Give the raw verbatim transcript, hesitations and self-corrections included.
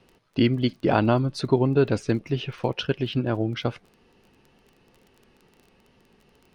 Dem liegt die Annahme zugrunde, dass sämtliche fortschrittlichen Errungenschaften